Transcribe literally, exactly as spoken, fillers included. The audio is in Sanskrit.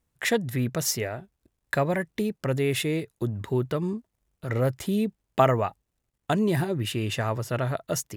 क्षद्वीपस्य कवरट्टीप्रदेशे उद्भूतं रथीब्पर्व अन्यः विशेषावसरः अस्ति।